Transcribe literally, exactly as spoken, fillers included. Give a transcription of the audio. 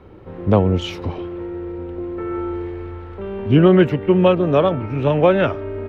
나 오늘 죽어. 니놈의 죽든 말든 나랑 무슨 상관이야?